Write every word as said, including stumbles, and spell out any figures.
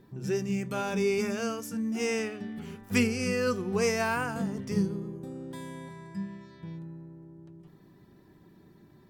Does anybody else in here feel the way I do?